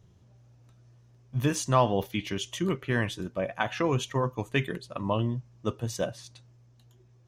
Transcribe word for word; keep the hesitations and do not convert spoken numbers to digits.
This novel features two appearances by actual historical figures among the possessed.